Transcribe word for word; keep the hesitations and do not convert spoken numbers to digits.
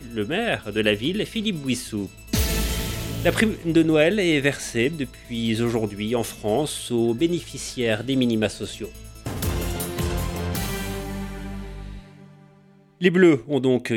le maire de la ville, Philippe Bouissou. La prime de Noël est versée depuis aujourd'hui en France aux bénéficiaires des minima sociaux. Les Bleus ont donc